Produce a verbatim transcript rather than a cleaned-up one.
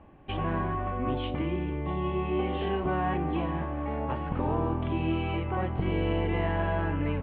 Мечты и желания, осколки потеряны.